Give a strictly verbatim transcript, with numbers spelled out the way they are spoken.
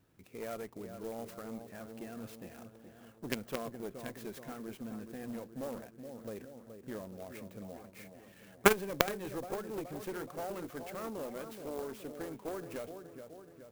chaotic withdrawal from Afghanistan. We're going to talk with Texas Congressman Nathaniel Morat later here on Washington Watch. President Biden is reportedly considering calling for term limits for Supreme Court justices.